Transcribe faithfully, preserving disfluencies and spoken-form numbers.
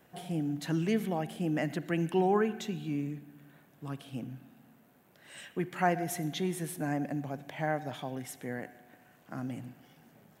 him, to live like him, and to bring glory to you like him. We pray this in Jesus' name and by the power of the Holy Spirit. Amen.